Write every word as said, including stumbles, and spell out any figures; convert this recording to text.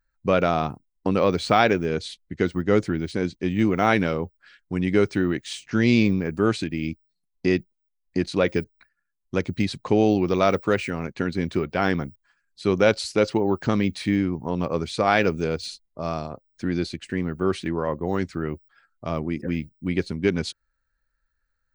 But uh, on the other side of this, because we go through this, as, as you and I know, when you go through extreme adversity, it it's like a like a piece of coal with a lot of pressure on it turns into a diamond. So that's that's what we're coming to on the other side of this. Uh, through this extreme adversity we're all going through, uh, we yeah. we we get some goodness.